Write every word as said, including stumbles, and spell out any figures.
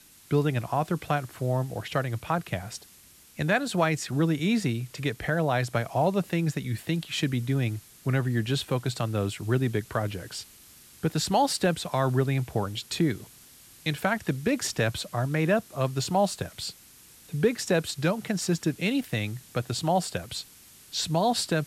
building an author platform, or starting a podcast. And that is why it's really easy to get paralyzed by all the things that you think you should be doing whenever you're just focused on those really big projects. But the small steps are really important too. In fact, the big steps are made up of the small steps. The big steps don't consist of anything but the small steps. Small step